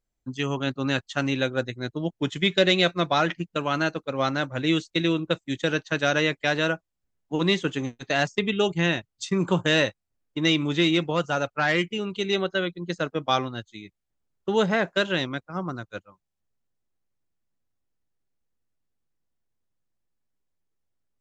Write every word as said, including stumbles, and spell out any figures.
जी हो गए तो उन्हें अच्छा नहीं लग रहा देखने, तो वो कुछ भी करेंगे, अपना बाल ठीक करवाना है तो करवाना है, भले ही उसके लिए उनका फ्यूचर अच्छा जा रहा है या क्या जा रहा, वो नहीं सोचेंगे। तो ऐसे भी लोग हैं जिनको है कि नहीं मुझे ये बहुत ज्यादा प्रायोरिटी उनके लिए, मतलब है कि उनके सर पे बाल होना चाहिए, तो वो है, कर रहे हैं, मैं कहाँ मना कर रहा हूँ।